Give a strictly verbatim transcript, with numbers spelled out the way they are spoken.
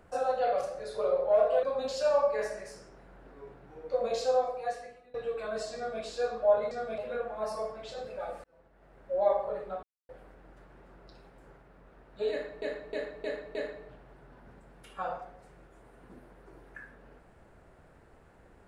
क्या कर सकते हैं इसको और क्या, तो मिक्सचर ऑफ गैस लिख सकते हैं। तो मिक्सचर ऑफ गैस लिखेंगे तो जो केमिस्ट्री में mixture molecular molecular mass of mixture निकालते हैं वो आपको लिखना पड़ेगा। हाँ